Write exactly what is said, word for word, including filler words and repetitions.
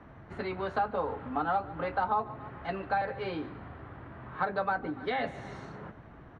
seribu satu menolak berita hoax N K R I harga mati. Yes.